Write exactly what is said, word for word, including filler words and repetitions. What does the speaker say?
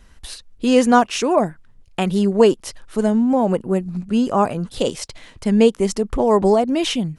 he is not sure, and he waits for the moment when we are encased to make this deplorable admission.